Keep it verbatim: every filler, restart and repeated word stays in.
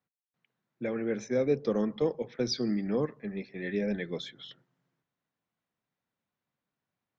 La Universidad de Toronto ofrece un minor en Ingeniería de Negocios.